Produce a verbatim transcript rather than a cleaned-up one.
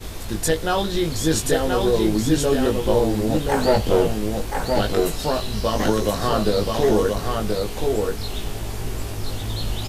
The technology exists down the road where you know your bone won't crumple like a front bumper of a Honda Accord.